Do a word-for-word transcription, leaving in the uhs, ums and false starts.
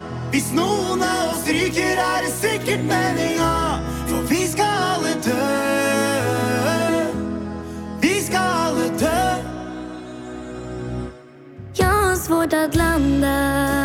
Hvis noen av oss ryker er det sikkert meninga, for vi skal alle dø. Vi skal alle dø. Jag har svårt att landa